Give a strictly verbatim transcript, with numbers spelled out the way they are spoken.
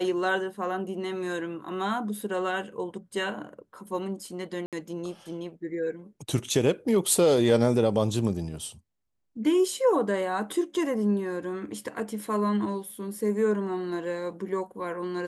yıllardır falan dinlemiyorum ama bu sıralar oldukça kafamın içinde dönüyor. Dinleyip dinleyip duruyorum. Türkçe rap mi yoksa genelde yabancı mı dinliyorsun? Değişiyor o da ya. Türkçe de dinliyorum. İşte Ati falan olsun. Seviyorum onları. Blok var. Onları